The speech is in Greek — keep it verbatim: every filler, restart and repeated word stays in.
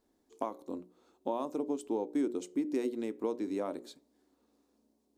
Άκτον, ο άνθρωπος του οποίου το σπίτι έγινε η πρώτη διάρρηξη.